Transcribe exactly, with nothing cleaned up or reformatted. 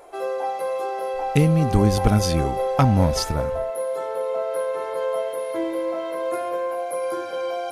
M dois Brasil, a mostra.